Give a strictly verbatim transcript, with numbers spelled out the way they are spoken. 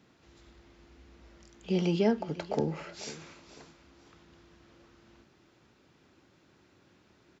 илья гудков